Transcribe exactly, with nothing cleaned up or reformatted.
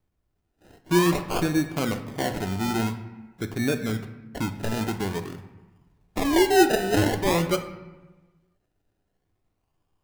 Here, Cindy kind of talking reading the commitment to vulnerability.